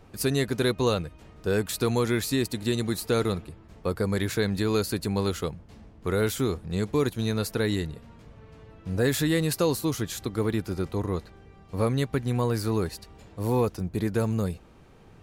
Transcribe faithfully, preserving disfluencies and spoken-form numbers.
некоторые планы, так что можешь сесть где-нибудь в сторонке, пока мы решаем дела с этим малышом. Прошу, не порть мне настроение». Дальше я не стал слушать, что говорит этот урод. Во мне поднималась злость. Вот он передо мной.